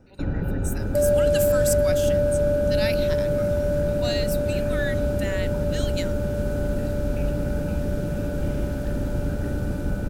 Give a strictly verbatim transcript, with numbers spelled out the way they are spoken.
To reference them. Because one of the first questions that I had was, we learned that William